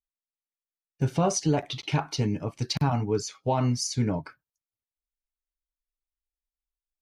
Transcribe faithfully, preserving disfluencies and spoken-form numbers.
The first elected captain of the town was Juan Sunog.